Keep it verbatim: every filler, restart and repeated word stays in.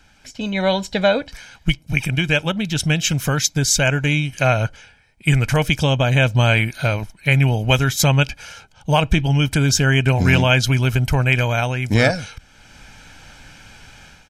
sixteen-year-olds to vote? We we can do that. Let me just mention first this Saturday uh, in the Trophy Club, I have my uh, annual weather summit. A lot of people move to this area, don't mm-hmm. realize we live in Tornado Alley. Yeah.